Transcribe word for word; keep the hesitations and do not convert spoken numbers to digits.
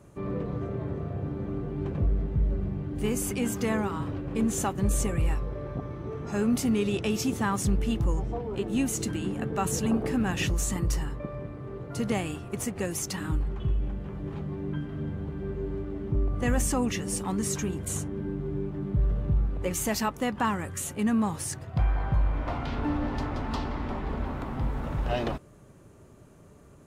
This is Deraa in southern Syria. Home to nearly eighty thousand people, it used to be a bustling commercial center. Today, it's a ghost town. There are soldiers on the streets. They've set up their barracks in a mosque.